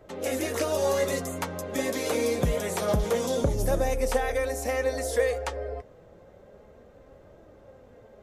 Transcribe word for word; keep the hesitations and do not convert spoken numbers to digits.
If you go with it, baby, then it's on you. Step back and shy, girl, let's handle it straight.